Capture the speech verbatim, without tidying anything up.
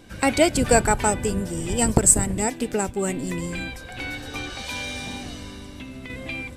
Ada juga kapal tinggi yang bersandar di pelabuhan ini.